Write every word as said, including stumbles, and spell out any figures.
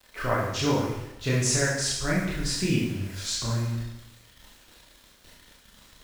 cry of joy, Genseric sprang to his feet and exclaimed,